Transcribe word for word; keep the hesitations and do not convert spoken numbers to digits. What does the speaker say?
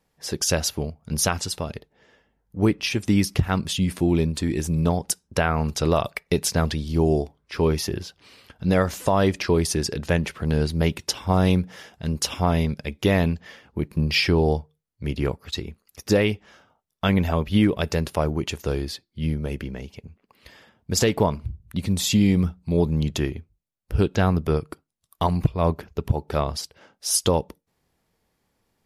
successful and satisfied. Which of these camps you fall into is not down to luck. It's down to your choices. And there are five choices adventurepreneurs make time and time again which ensure mediocrity. Today, I'm going to help you identify which of those you may be making. Mistake one, you consume more than you do. Put down the book, unplug the podcast, stop